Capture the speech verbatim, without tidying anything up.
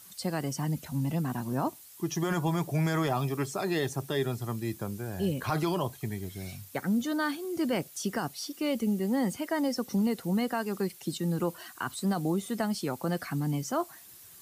부채가 돼서 하는 경매를 말하고요. 그 주변에 보면 공매로 양주를 싸게 샀다 이런 사람들이 있던데 예. 가격은 어떻게 매겨져요? 양주나 핸드백, 지갑, 시계 등등은 세관에서 국내 도매 가격을 기준으로 압수나 몰수 당시 여건을 감안해서